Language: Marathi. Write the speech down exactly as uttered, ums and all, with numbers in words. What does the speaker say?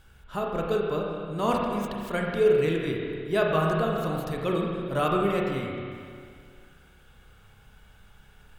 हा प्रकल्प नॉर्थ ईस्ट फ्रंटियर रेल्वे या बांधकाम संस्थेकडून राबविण्यात येईल.